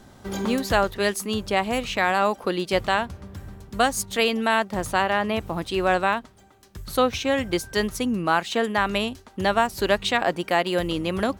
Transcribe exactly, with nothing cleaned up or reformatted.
New south વેલ્સની જાહેર શાળાઓ ખુલી જતા બસ ટ્રેનમાં ધસારાને પહોંચી વળવા સોશિયલ ડિસ્ટન્સિંગ માર્શલ નામે નવા સુરક્ષા અધિકારીઓની નિમણૂક.